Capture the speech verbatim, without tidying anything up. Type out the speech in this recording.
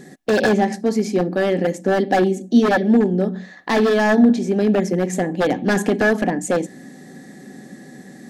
eh, esa exposición con el resto del país y del mundo, ha llegado muchísima inversión extranjera, más que todo francesa.